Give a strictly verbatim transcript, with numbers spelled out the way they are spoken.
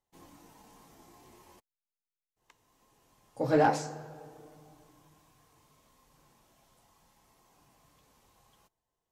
Cógelas.